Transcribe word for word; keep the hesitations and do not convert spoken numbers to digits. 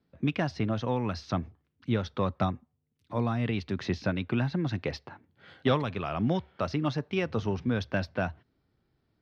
Mikä siinä olisi ollessa, jos tuota, ollaan eristyksissä, niin kyllähän semmoisen kestää jollakin lailla. Mutta siinä on se tietoisuus myös tästä